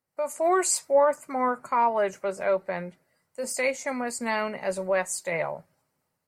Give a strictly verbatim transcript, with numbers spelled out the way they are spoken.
Before Swarthmore College was opened, the station was known as Westdale.